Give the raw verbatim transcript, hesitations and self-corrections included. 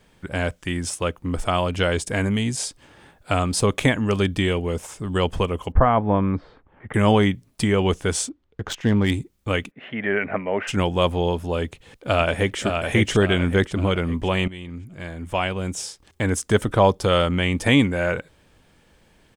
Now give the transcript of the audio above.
at these like mythologized enemies. Um, so it can't really deal with real political problems. It can only deal with this extremely like heated and emotional level of like uh, hatred, uh, hatred and victimhood and blaming and violence. And it's difficult to maintain that.